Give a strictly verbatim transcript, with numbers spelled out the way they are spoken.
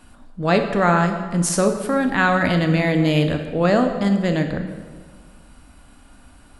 Wipe dry and soak for an hour in a marinade of oil and vinegar.